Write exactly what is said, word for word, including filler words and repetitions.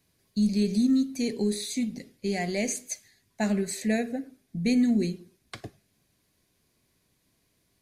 Il est limité au sud et à l'est par le fleuve Benoué.